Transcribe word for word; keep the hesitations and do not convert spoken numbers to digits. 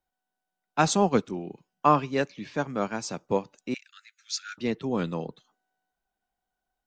À son retour, Henriette lui fermera sa porte et en épousera bientôt un autre.